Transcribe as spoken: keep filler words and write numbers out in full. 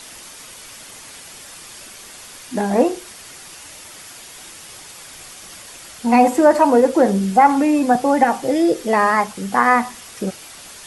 Đấy. Ngày xưa trong mấy cái quyển zombie mà tôi đọc ấy là chúng ta